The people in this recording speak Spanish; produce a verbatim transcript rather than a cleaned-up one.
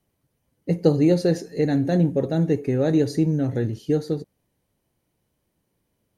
Estos dioses eran tan importantes que varios himnos religiosos